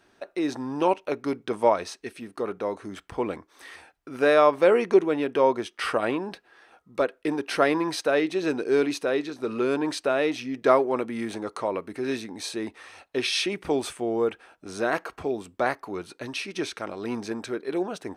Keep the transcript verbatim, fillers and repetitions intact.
is not a good device if you've got a dog who's pulling. They are very good when your dog is trained, but in the training stages, in the early stages, the learning stage, you don't want to be using a collar, because as you can see, as she pulls forward, Zach pulls backwards, and she just kind of leans into it. It almost